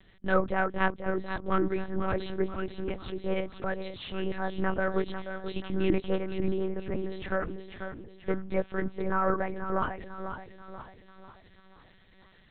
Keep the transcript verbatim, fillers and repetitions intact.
No doubt that was that one reason why she replaced me as she did, but she had another which she communicated to me in the biggest terms, the difference in our regular lives.